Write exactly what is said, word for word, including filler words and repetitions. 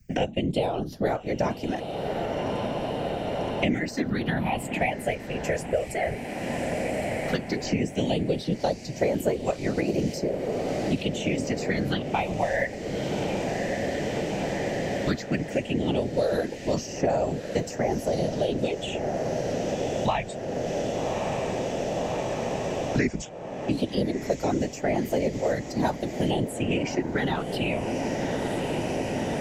up and down throughout your document. Immersive Reader has translate features built in. Click to choose the language you'd like to translate what you're reading to. You can choose to translate by word, which when clicking on a word will show the translated language. Light. Levens. You can even click on the translated word to have the pronunciation read out to you.